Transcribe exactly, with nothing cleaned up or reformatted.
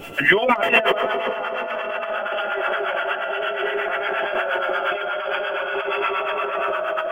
اليوم